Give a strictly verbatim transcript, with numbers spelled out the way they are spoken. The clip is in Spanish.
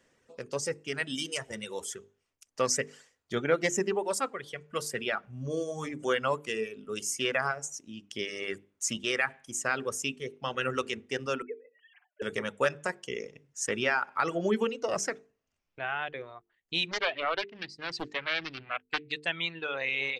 Entonces tienen líneas de negocio. Entonces, yo creo que ese tipo de cosas, por ejemplo, sería muy bueno que lo hicieras y que siguieras quizá algo así, que es más o menos lo que entiendo de lo que me, de lo que me cuentas, que sería algo muy bonito de hacer. Claro. Y mira, ahora que mencionas el tema de mini market, yo también lo he